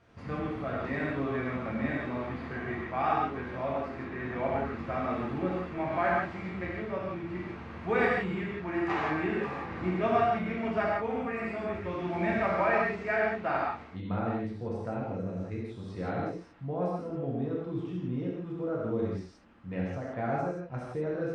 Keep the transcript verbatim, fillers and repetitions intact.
Estamos fazendo o levantamento, nosso vice-prefeito faz, o pessoal da Secretaria de Obras está nas ruas. Uma parte significativa do nosso município foi atingido por esse mecanismo, então nós pedimos a compreensão de todo momento agora de se ajudar. Imagens postadas nas redes sociais mostram momentos de medo dos moradores. Nessa casa, as pedras